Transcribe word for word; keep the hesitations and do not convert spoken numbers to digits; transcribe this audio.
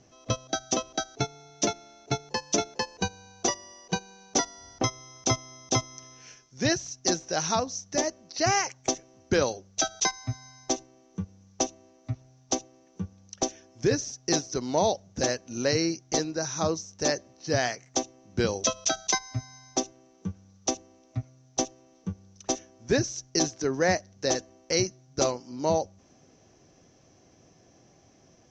This is the house that Jack built. This is the malt that lay in the house that Jack built. This is the rat that ate the malt